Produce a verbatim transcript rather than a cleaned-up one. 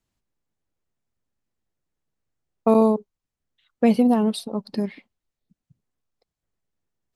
اه، بيعتمد على نفسه اكتر.